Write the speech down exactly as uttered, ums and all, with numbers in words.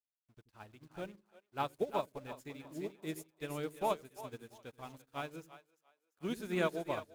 beteiligen können. Lars Rober von der C D U ist der neue Vorsitzende des Stephanuskreises. Grüße Sie, Herr Rober.